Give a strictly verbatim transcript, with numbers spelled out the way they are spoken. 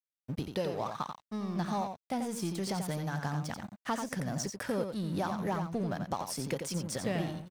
比对我好，嗯，然后但是其实就像Selina刚刚讲，他是可能是刻意要让部门保持一个竞争力，